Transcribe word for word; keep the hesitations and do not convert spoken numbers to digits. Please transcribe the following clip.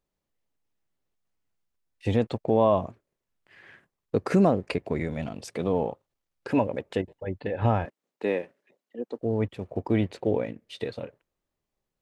知床は、熊が結構有名なんですけど、熊がめっちゃいっぱいいて、はい。で、知床一応国立公園に指定され